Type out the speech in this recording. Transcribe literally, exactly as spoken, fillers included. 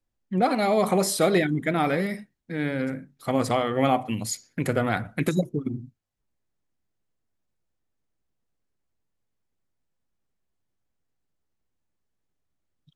لا انا هو خلاص السؤال يعني كان على ايه، آه خلاص على جمال عبد الناصر. انت تمام، انت زي الفل.